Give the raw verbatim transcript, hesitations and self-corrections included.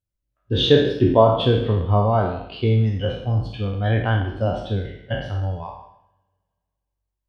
The ship's departure from Hawaii came in response to a maritime disaster at Samoa.